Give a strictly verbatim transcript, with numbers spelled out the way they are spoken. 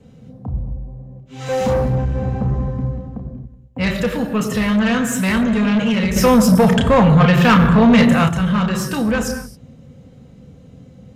Efter fotbollstränaren Sven-Göran Erikssons bortgång har det framkommit att han hade stora